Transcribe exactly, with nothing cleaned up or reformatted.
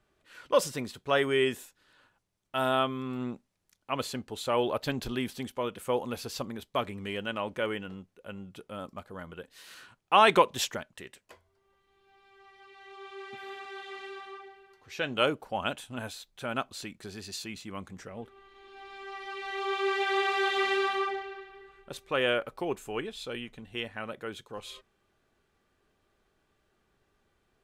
Lots of things to play with. Um, I'm a simple soul. I tend to leave things by the default unless there's something that's bugging me, and then I'll go in and, and uh, muck around with it. I got distracted. Crescendo, quiet. Let's turn up the seat because this is C C one controlled. Let's play a, a chord for you so you can hear how that goes across.